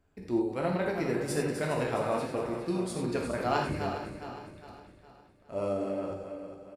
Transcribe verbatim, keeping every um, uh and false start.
Itu karena mereka tidak disajikan oleh hal-hal seperti itu semenjak mereka lahir. Uh,